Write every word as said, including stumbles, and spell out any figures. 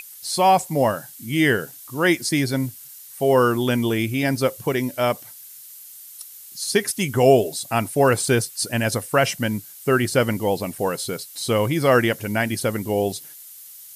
Sophomore year, great season for Lindley. He ends up putting up sixty goals on four assists, and as a freshman, thirty-seven goals on four assists. So he's already up to ninety-seven goals.